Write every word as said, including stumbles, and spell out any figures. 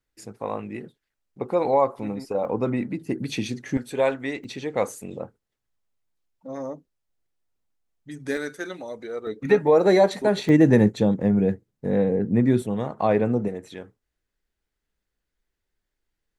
falan diye. Bakalım o Hı aklımda hı. mesela. O da bir bir, te- bir çeşit kültürel bir içecek aslında. Aha. Bir denetelim abi ya Bir de rakı. bu arada gerçekten Bu, şeyi de deneteceğim Emre. Ee, ne diyorsun ona? Ayranı da deneteceğim.